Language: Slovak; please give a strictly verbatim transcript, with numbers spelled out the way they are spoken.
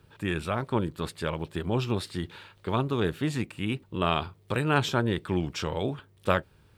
tie zákonitosti alebo tie možnosti kvantovej fyziky na prenášanie kľúčov, tak